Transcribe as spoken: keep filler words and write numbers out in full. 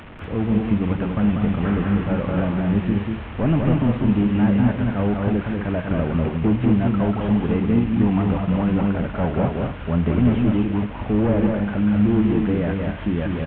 ɗaukan ci gaba ta fannin da kamar da zai fara ƙwara da nake wannan farkon sun da na ina ta kawo kala kala kala wanda ko ji na kawo kusan guda biyu yau ma ga kuma wani zan kara kawowa wanda ina so da kowa ya kallo ya ga ya ce ya